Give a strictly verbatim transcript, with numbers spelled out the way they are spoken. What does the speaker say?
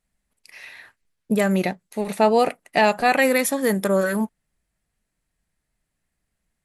Ya, mira, por favor, acá regresas dentro de un